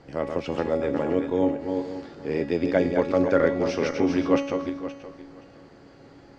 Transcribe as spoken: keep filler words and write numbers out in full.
Alfonso Fernández Mañueco eh, dedica importantes recursos públicos